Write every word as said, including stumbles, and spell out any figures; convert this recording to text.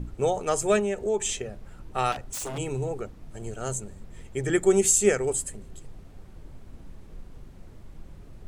Но название общее, а семей много, они разные. И далеко не все родственники.